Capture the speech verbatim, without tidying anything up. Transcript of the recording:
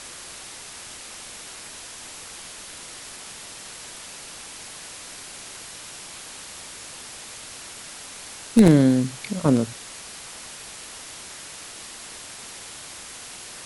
Hımm, anladım.